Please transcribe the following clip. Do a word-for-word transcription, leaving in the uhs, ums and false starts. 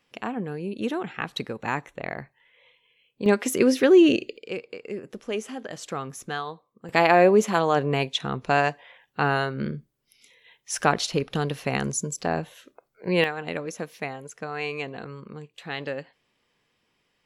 I don't know, you, you don't have to go back there. You know, because it was really, it, it, the place had a strong smell. Like I, I always had a lot of Nag Champa um, scotch taped onto fans and stuff, you know, and I'd always have fans going and I'm like trying to